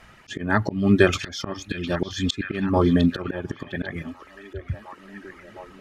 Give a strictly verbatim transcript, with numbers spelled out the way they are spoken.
funcionar com un dels ressorts del llavors incipient moviment obrer de Copenhaguen.